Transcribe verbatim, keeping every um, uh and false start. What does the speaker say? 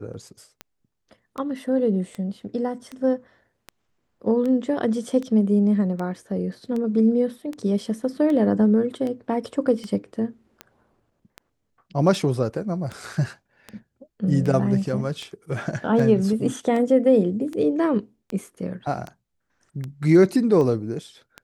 edersiniz. Ama şöyle düşün. Şimdi ilaçlı olunca acı çekmediğini hani varsayıyorsun ama bilmiyorsun ki yaşasa söyler adam ölecek. Belki çok acı çekti. Amaç o zaten ama Hmm, idamdaki bence. amaç yani Hayır biz sonuç. işkence değil. Biz idam istiyoruz. Ha, giyotin de olabilir.